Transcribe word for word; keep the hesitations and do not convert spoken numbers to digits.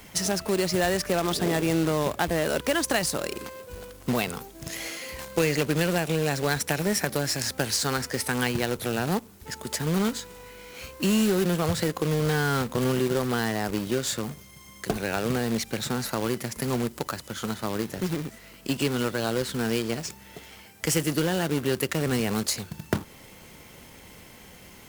Esas curiosidades que vamos añadiendo alrededor. ¿Qué nos traes hoy? Bueno, pues lo primero, darle las buenas tardes a todas esas personas que están ahí al otro lado, escuchándonos. Y hoy nos vamos a ir con, una, con un libro maravilloso que me regaló una de mis personas favoritas. Tengo muy pocas personas favoritas y quien me lo regaló es una de ellas, que se titula La biblioteca de medianoche.